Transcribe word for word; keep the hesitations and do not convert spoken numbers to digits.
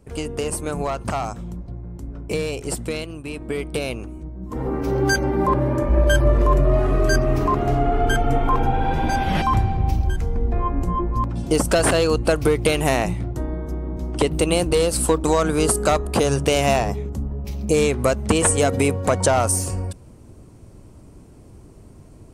किस देश में हुआ था? A Spain, B Britain. इसका सही उत्तर ब्रिटेन है। कितने देश फुटबॉल विश्व कप खेलते हैं? ए बत्तीस या बी पचास।